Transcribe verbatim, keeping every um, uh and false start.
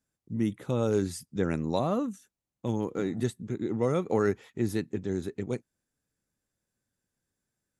because they're in love, or uh, just or is it there's it what